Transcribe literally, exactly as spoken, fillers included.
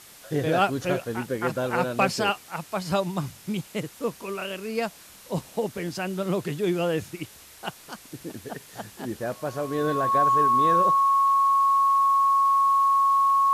Pero, Escucha, pero, Felipe, ¿qué tal? Buenas noches. Pasado, ¿Has pasado más miedo con la guerrilla o, o pensando en lo que yo iba a decir? Dice, ¿has pasado miedo en la cárcel? ¿Miedo?